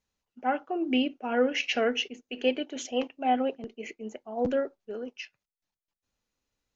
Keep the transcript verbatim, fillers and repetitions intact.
Barcombe Parish Church is dedicated to Saint Mary and is in the older village.